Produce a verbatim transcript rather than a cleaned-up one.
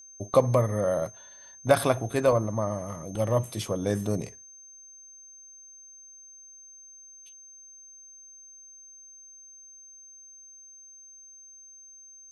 وكبر آه، دخلك وكده، ولا ما جربتش، ولا ايه الدنيا؟